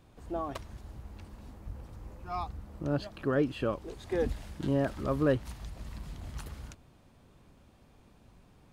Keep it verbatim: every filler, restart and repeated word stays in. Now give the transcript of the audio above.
It's nice. Shot. That's a great shot. Looks good. Yeah, lovely.